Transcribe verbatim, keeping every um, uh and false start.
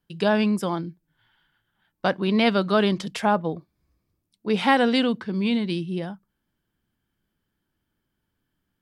goings on, but we never got into trouble. We had a little community here.